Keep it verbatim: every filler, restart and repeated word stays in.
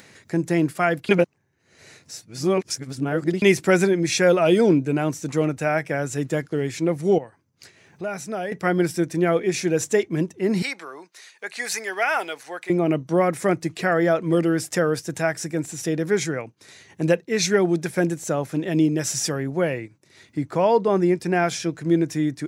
contained five kilograms. Chinese President Michel Aoun denounced the drone attack as a declaration of war. Last night, Prime Minister Netanyahu issued a statement in Hebrew accusing Iran of working on a broad front to carry out murderous terrorist attacks against the State of Israel, and that Israel would defend itself in any necessary way. He called on the international community to